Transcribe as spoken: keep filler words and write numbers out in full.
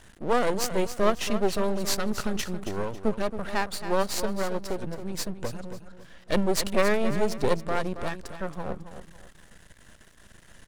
Once they thought she was only some country girl who had perhaps lost some relative in a recent battle and was carrying his dead body back to her home.